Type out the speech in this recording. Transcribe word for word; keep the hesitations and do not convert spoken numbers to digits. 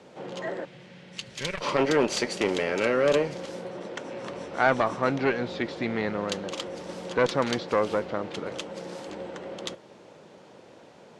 You're at one hundred sixty mana already? I have one hundred sixty mana right now. That's how many stars I found today.